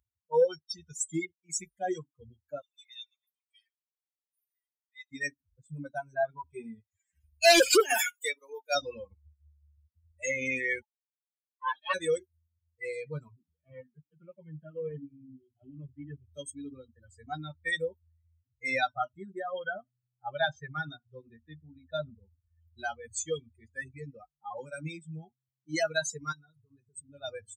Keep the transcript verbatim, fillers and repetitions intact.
oggi das Game Isekai o como cada uno que llama, porque tiene, es un nombre tan largo que, que provoca dolor. Eh, a día de hoy, eh, bueno, eh, esto lo he comentado en algunos vídeos que he estado subiendo durante la semana, pero eh, a partir de ahora habrá semanas donde esté publicando la versión que estáis viendo ahora mismo y habrá semanas donde esté subiendo la, vers-